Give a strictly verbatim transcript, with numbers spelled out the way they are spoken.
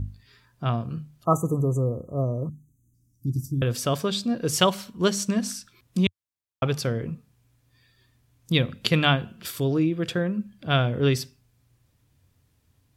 Um, I also think there's a uh, you can see of selflessness, selflessness. You know, habits are, you know, cannot fully return, uh, or at least